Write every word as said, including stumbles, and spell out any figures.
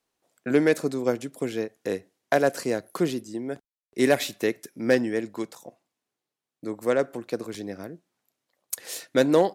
Le maître d'ouvrage du projet est Alatrea Cogedim et l'architecte Manuel Gautran. Donc voilà pour le cadre général. Maintenant,